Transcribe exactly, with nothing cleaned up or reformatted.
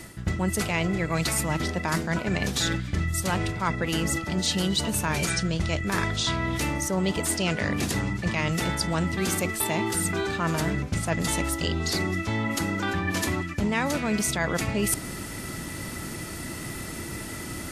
Once again, you're going to select the background image, select Properties, and change the size to make it match. So we'll make it standard. Again, it's one three six six, seven six eight. And now we're going to start replacing